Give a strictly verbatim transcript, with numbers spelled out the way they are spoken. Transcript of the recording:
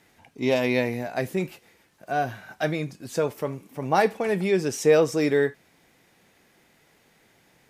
Yeah, yeah, yeah. I think, uh, I mean, so from, from my point of view as a sales leader,